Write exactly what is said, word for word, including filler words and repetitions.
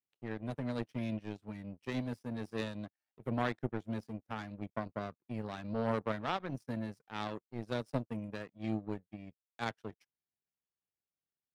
here. Nothing really changes when Jameson is in. If Amari Cooper's missing time, we bump up Eli Moore. Brian Robinson is out. Is that something that you would be actually